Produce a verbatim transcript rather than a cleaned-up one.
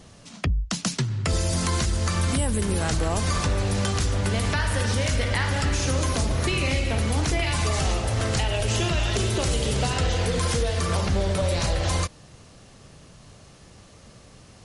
Bienvenue à bord. Les passagers de Air Show sont priés de monter à bord. Air Show et tout son équipage vous souhaitent un bon voyage.